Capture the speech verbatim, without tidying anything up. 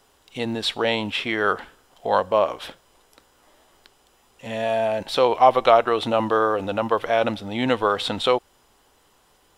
in this range here or above. And so Avogadro's number and the number of atoms in the universe, and so